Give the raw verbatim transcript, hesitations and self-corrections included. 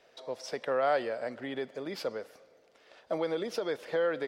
of Zechariah and greeted Elizabeth. And when Elizabeth heard the